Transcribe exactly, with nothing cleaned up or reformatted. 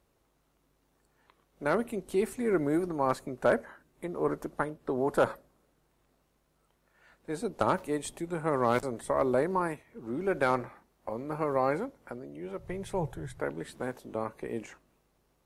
Now we can carefully remove the masking tape in order to paint the water. There's a dark edge to the horizon, so I lay my ruler down on the horizon and then use a pencil to establish that darker edge.